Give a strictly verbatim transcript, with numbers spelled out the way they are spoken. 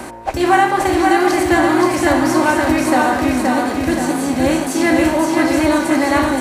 Et voilà pour cette vidéo, j'espère vraiment que ça vous aura plu, que ça aura pu vous donner des petites idées. Si jamais vous reproduisez l'intérêt là,